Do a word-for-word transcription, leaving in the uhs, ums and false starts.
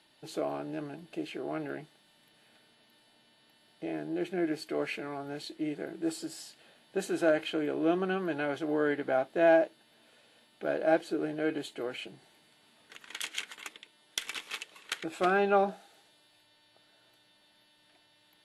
saw on them, in case you're wondering. And there's no distortion on this either. This is this is actually aluminum, and I was worried about that, but absolutely no distortion. The final